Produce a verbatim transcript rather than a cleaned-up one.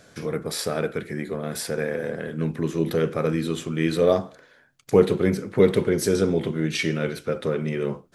ci vorrei passare perché dicono essere il non plus ultra del paradiso sull'isola. Puerto, Prin- Puerto Princesa è molto più vicina rispetto al Nido.